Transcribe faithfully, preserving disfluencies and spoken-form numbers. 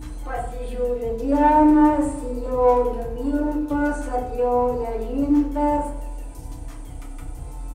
Pasižiūriu dienas, jojo viltos, atjoja rimtas.